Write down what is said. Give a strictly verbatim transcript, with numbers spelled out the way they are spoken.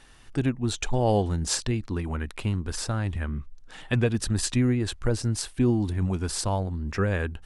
that it was tall and stately when it came beside him, and that its mysterious presence filled him with a solemn dread